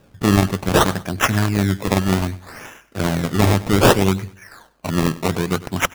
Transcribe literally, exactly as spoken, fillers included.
tudunk akkor ezeken csinálni, amikor egy új uh, lovakörség, ami adódott most